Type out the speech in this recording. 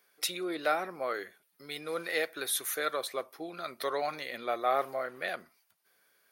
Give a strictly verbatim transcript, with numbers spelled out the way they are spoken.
Tiuj larmoj, mi nun eble suferos la punon droni en la larmoj mem.